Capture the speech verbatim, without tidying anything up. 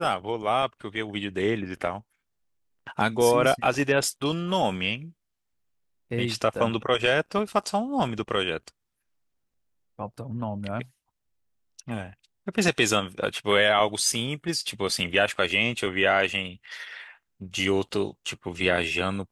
Ah, vou lá porque eu vi o vídeo deles e tal. Sim, Agora, sim. as ideias do nome, hein? A gente tá falando Eita, do projeto e falta só o nome do projeto. falta um nome, ó. É. Eu pensei pensando, ah, tipo, é algo simples, tipo assim, viagem com a gente ou viagem de outro, tipo, viajando